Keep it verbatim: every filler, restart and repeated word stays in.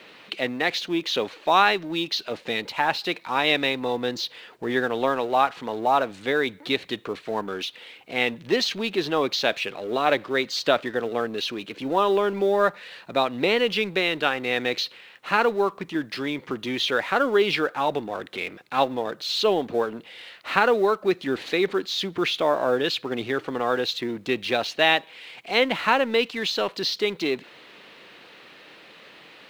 and next week. So five weeks of fantastic I M A moments where you're going to learn a lot from a lot of very gifted performers. And this week is no exception. A lot of great stuff you're going to learn this week. If you want to learn more about managing band dynamics, how to work with your dream producer, how to raise your album art game. Album art's so important. How to work with your favorite superstar artist. We're going to hear from an artist who did just that. And how to make yourself distinctive